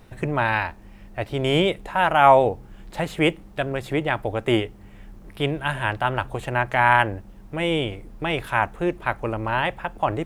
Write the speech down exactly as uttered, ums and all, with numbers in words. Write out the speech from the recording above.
ขึ้นมาแต่ทีนี้ถ้าเราใช้ชีวิตดำเนินชีวิตอย่างปกติกินอาหารตามหลักโภชนาการไม่ไม่ขาดพืชผักผลไม้พักผ่อนที่